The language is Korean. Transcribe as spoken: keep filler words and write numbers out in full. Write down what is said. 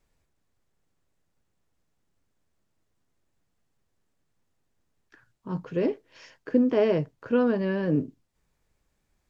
아, 그래? 근데 그러면은